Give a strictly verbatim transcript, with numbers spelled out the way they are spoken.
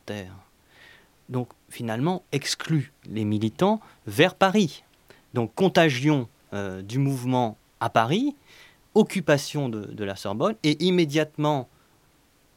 terre. Donc finalement, exclut les militants vers Paris. Donc contagion euh, du mouvement à Paris, occupation de, de la Sorbonne, et immédiatement